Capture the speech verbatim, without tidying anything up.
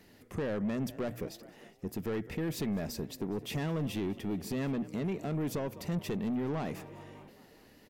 Prayer, Men's Breakfast. It's a very piercing message that will challenge you to examine any unresolved tension in your life.